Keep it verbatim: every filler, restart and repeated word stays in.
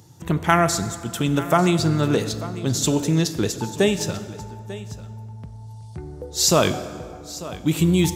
Comparisons between the values in the list when sorting this list of data. So, we can use